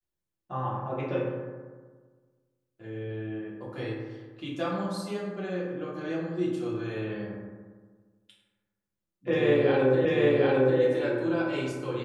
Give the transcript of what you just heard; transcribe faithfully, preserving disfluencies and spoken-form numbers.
Ajá, aquí estoy. Eh, ok, quitamos siempre lo que habíamos dicho de, de arte, de arte, Eh, literatura e historia.